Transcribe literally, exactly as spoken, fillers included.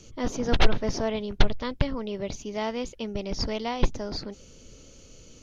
Ha sido profesor en importantes universidades en Venezuela, Estados Unidos.